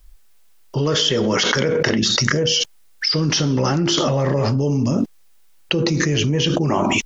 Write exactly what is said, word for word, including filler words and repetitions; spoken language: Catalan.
Les seues característiques són semblants a l'arròs bomba, tot i que és més econòmic.